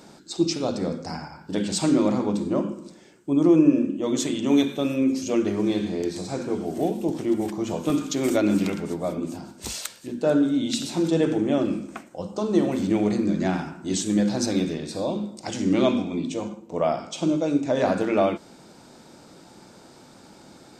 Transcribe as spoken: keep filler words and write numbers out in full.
성취가 되었다. 이렇게 설명을 하거든요. 오늘은 여기서 인용했던 구절 내용에 대해서 살펴보고 또 그리고 그것이 어떤 특징을 갖는지를 보려고 합니다. 일단 이 이십삼 절에 보면 어떤 내용을 인용을 했느냐, 예수님의 탄생에 대해서 아주 유명한 부분이죠. 보라, 처녀가 잉태하여 아들을 낳을